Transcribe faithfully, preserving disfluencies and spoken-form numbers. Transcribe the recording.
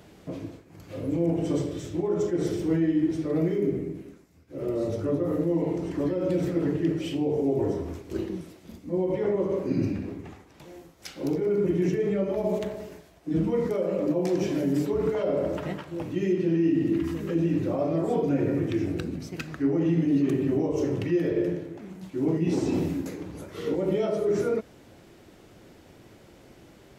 Ну, со, с творческой со своей стороны э, сказать, ну, сказать несколько таких слов, образов. Ну, во-первых, вот это притяжение, оно не только научное, не только деятелей элиты, а народное притяжение к его имени, к его судьбе, к его миссии. Вот я совершенно